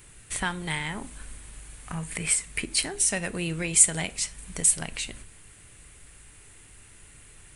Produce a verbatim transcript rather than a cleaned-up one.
thumbnail of this picture so that we reselect the selection.